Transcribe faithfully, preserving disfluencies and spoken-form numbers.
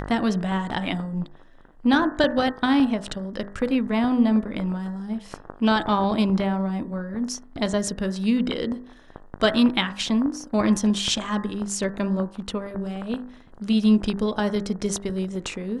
That was bad, I own. Not but what I have told a pretty round number in my life, not all in downright words, as I suppose you did, but in actions, or in some shabby circumlocutory way, leading people either to disbelieve the truth,